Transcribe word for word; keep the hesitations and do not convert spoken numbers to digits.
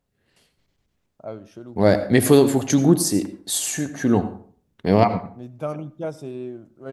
Ah oui, chelou. Ouais, mais faut, faut que tu goûtes, c'est succulent. Mais vraiment. Mais Darmica, c'est. Ouais,